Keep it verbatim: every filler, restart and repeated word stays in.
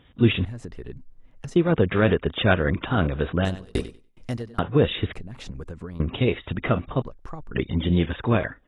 Lucian hesitated, as he rather dreaded the chattering tongue of his landlady, and did not wish his connection with the Vrain case to become public property in Geneva Square.